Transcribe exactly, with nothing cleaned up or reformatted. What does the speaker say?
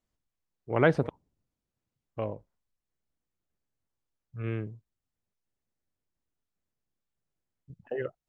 وليس. اه. امم. ايوه.